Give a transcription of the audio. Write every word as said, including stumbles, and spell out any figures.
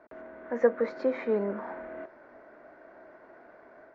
запусти фильм